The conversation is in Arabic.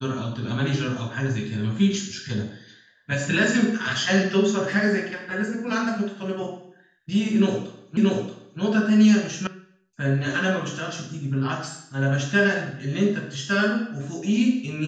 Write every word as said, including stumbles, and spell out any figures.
أو تبقى مانجر أو حاجة زي كده، ما فيش مشكلة، بس لازم عشان توصل لحاجة زي كده لازم يكون عندك متطلبات، دي نقطة، دي نقطة، نقطة تانية مش فإن أنا ما باشتغلش بإيدي، بالعكس أنا باشتغل اللي أنت بتشتغله وفوقيه إن